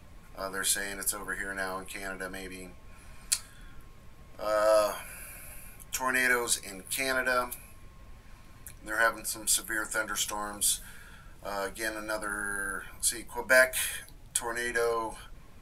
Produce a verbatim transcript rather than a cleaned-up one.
Uh, they're saying it's over here now in Canada, maybe. Uh, tornadoes in Canada. They're having some severe thunderstorms. Uh, again, another, let's see, Quebec tornado